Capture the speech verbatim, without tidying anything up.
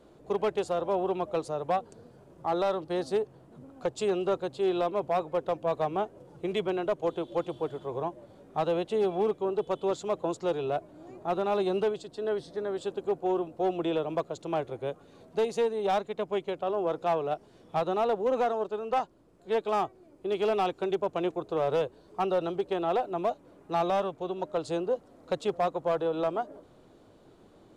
குருப்பட்டி சார்பாக ஊர் மக்கள் சார்பாக எல்லாரும் பேசி கட்சி எந்த கட்சி இல்லாமல் பாகுபட்டம் பார்க்காம இண்டிபெண்ட்டாக போட்டு போட்டி போட்டுட்ருக்குறோம். அதை வச்சு ஊருக்கு வந்து பத்து வருஷமாக கவுன்சிலர் இல்லை. அதனால் எந்த விஷயம் சின்ன விஷயம் சின்ன விஷயத்துக்கு போ போக முடியல, ரொம்ப கஷ்டமாயிட்ருக்கு. தயவுசெய்து யார்கிட்ட போய் கேட்டாலும் ஒர்க் ஆகலை. அதனால் ஊருக்காரன் ஒருத்தர் இருந்தால் கேட்கலாம், இன்றைக்கெல்லாம் நாளைக்கு கண்டிப்பாக பண்ணி கொடுத்துருவாரு. அந்த நம்பிக்கையினால் நம்ம எல்லாரும் பொதுமக்கள் சேர்ந்து கட்சி பாகுபாடு இல்லாமல்